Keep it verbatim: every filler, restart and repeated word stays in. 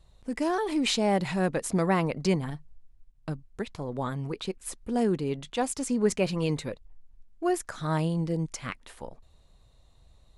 The girl who shared Herbert's meringue at dinner, a brittle one which exploded just as he was getting into it, was kind and tactful.